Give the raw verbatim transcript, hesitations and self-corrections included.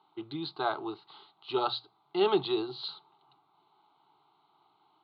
reduce that with just images,